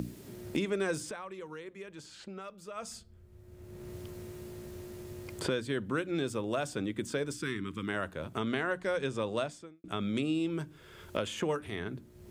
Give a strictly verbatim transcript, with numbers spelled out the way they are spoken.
Even as Saudi Arabia just snubs us. It says here, Britain is a lesson. You could say the same of America. America is a lesson, a meme, a shorthand